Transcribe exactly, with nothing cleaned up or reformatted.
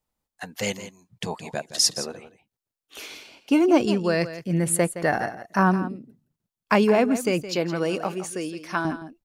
and then talking about the disability. Given that you work in the sector, um, are you able to say generally, obviously you can't